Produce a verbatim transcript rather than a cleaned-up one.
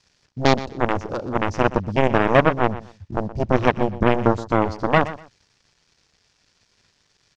meant when, was, uh, when I said at the beginning that I love it when, when people help me bring those stories to life.